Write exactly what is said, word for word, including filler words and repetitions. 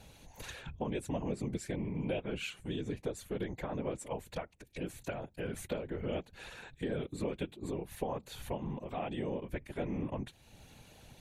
Und jetzt machen wir so ein bisschen närrisch, wie sich das für den Karnevalsauftakt elfter elfter gehört. Ihr solltet sofort vom Radio wegrennen und